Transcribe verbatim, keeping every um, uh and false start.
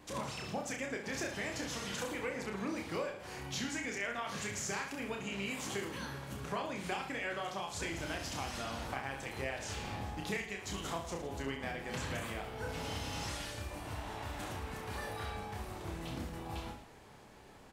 Once again, the disadvantage from Utopia Ray has been really good. Choosing his air dodge is exactly when he needs to. Probably not going to air dodge off stage the next time, though, if I had to guess. You can't get too comfortable doing that against Benya.